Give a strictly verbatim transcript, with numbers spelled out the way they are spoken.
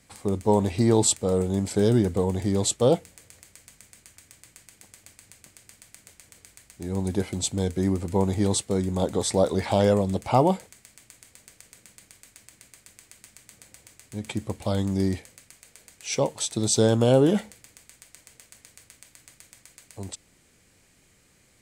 for a bone heel spur, an inferior bone heel spur. The only difference may be with a bone heel spur you might go slightly higher on the power. You keep applying the shocks to the same area.